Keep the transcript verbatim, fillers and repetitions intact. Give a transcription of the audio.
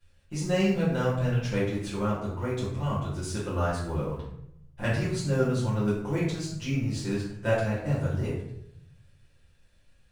His name had now penetrated throughout the greater part of the civilized world, and he was known as one of the greatest geniuses that had ever lived.